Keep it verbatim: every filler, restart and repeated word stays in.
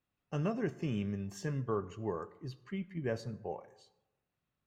Another theme in Simberg's work is prepubescent boys.